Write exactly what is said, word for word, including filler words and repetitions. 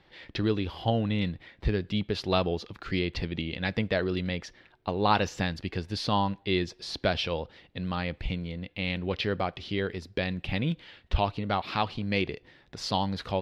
to really hone in to the deepest levels of creativity. And I think that really makes a lot of sense because this song is special in my opinion. And what you're about to hear is Ben Kenny talking about how he made it. The song is called